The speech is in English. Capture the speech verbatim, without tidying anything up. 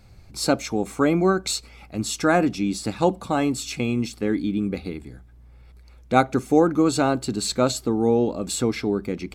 conceptual frameworks, and strategies to help clients change their eating behavior. Doctor Ford goes on to discuss the role of social work education